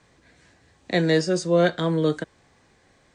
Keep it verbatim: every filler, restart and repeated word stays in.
And this is what I'm looking